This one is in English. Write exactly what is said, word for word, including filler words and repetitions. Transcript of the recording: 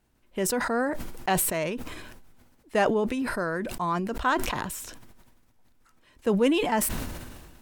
his or her essay that will be heard on the podcast. The winning essay